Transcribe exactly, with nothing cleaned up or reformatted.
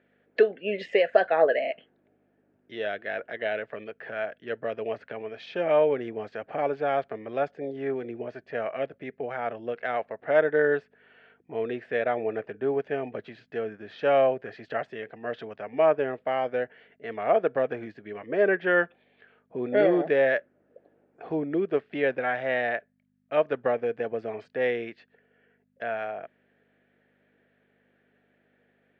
Dude, you just said fuck all of that. Yeah, I got I got it from the cut. Your brother wants to come on the show, and he wants to apologize for molesting you, and he wants to tell other people how to look out for predators. Monique said, I want nothing to do with him, but you should still do the show. Then she starts seeing a commercial with her mother and father and my other brother, who used to be my manager, who knew mm. that, who knew the fear that I had of the brother that was on stage. Uh,